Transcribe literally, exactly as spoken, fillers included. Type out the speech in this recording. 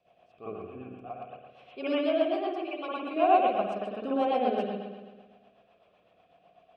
Ja, men jag, jag tycker att man kan göra det på ett sätt, för då är det